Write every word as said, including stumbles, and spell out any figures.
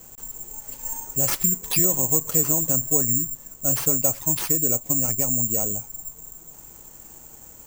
La sculpture représente un poilu, un soldat français de la Première Guerre mondiale.